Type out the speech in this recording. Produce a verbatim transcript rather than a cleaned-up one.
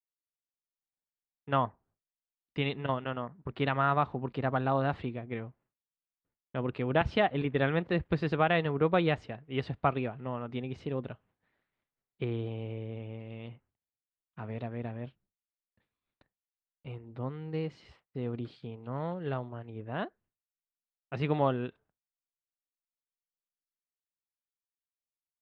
No, tiene, no, no, no, porque era más abajo, porque era para el lado de África, creo. No, porque Eurasia eh, literalmente después se separa en Europa y Asia, y eso es para arriba. No, no tiene que ser otra. Eh, a ver, a ver, a ver. ¿En dónde se originó la humanidad? Así como el...